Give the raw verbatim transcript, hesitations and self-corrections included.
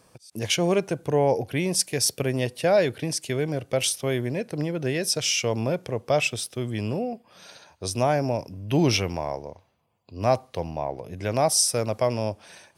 Якщо говорити про українське сприйняття і український вимір Першої світової війни, то мені видається, що ми про Першу світову війну знаємо дуже мало, надто мало. І для нас це, напевно,